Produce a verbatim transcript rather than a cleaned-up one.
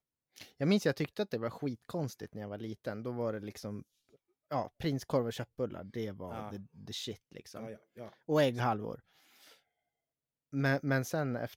Jag minns jag tyckte att det var skitkonstigt när jag var liten. Då var det liksom, ja, prinskorv och köttbullar, det var ja. the, the shit liksom. Ja, ja, ja. Och ägghalvor. Men, men sen efter